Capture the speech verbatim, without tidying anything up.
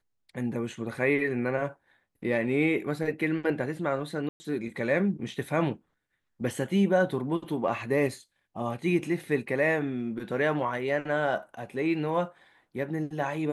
انت مش متخيل ان انا يعني ايه مثلا كلمه انت هتسمع مثلا نص الكلام مش تفهمه، بس هتيجي بقى تربطه باحداث، او هتيجي تلف الكلام بطريقه معينه، هتلاقيه ان هو يا ابن اللعيبه